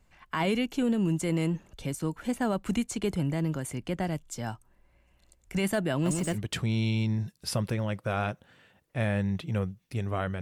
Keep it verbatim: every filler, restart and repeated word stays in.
아이를 키우는 문제는 계속 회사와 부딪히게 된다는 것을 깨달았죠. 그래서 명훈 씨가 between something like that and, you know, the environment.